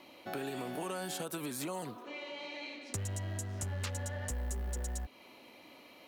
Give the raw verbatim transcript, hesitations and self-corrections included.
Billy, mein Bruder, ich hatte Vision.